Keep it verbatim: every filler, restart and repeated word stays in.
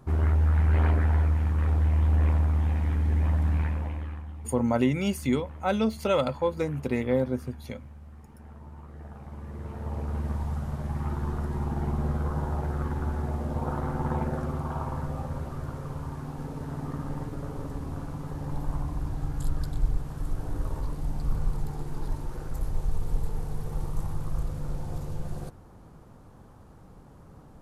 Formal inicio a los trabajos de entrega y recepción.